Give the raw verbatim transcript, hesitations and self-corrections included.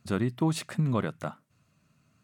절이 또 시큰거렸다.